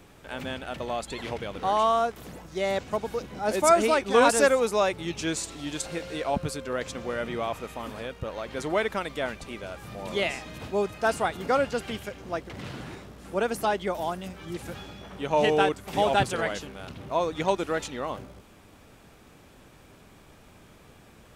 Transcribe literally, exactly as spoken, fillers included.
And then at the last hit, you hold the other direction. Uh, yeah, probably. As it's, far as he, like, Lewis said it was like you just you just hit the opposite direction of wherever you are for the final hit, but like there's a way to kind of guarantee that more. Or yeah, less. Well that's right. You gotta just be f like whatever side you're on, you f you hold hit that, hold that direction. That. Oh, you hold the direction you're on.